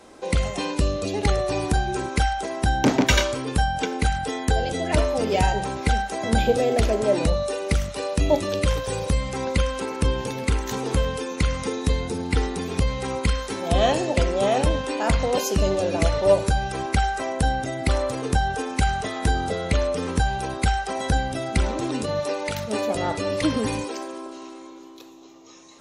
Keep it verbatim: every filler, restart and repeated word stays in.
Ganito lang po yan. Mahimay na ganyan, no? Oh. Yan, ganyan. Tapos, ganyan lang po. Mm, ang sarap.